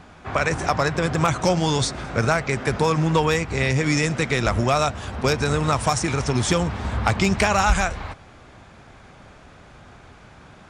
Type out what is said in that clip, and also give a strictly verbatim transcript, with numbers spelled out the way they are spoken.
Aparentemente más cómodos, ¿verdad? Que, que todo el mundo ve que es evidente que la jugada puede tener una fácil resolución. Aquí en Caraja